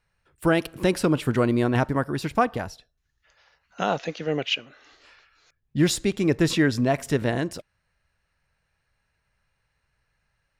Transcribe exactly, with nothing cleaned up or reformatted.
Frank, thanks so much for joining me on the Happy Market Research Podcast. Ah, thank you very much, Jim. You're speaking at this year's Next event.